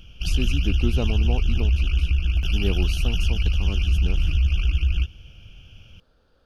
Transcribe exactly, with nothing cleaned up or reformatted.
Saisie de deux amendements identiques, numéro cinq cent quatre-vingt-dix-neuf